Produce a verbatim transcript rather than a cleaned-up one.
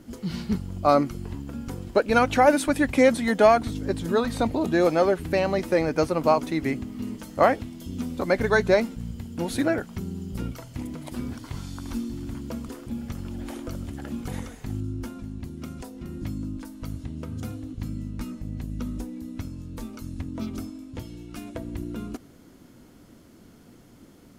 Um, but, you know, try this with your kids or your dogs. It's really simple to do. Another family thing that doesn't involve T V. All right? So make it a great day. And we'll see you later.